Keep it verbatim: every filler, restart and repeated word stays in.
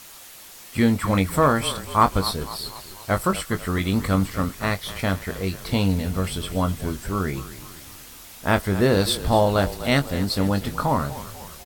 June twenty-first, opposites. Our first scripture reading comes from Acts chapter eighteen and verses one through three. After this, Paul left Athens and went to Corinth.